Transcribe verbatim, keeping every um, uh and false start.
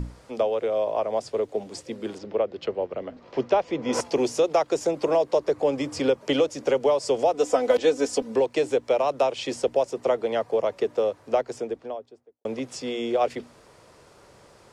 Dar ori a rămas fără combustibil, zburat de ceva vreme. Putea fi distrusă dacă se întrunau toate condițiile. Piloții trebuiau să o vadă, să angajeze, să blocheze pe radar și să poată să tragă în ea cu o rachetă. Dacă se îndeplinau aceste condiții, ar fi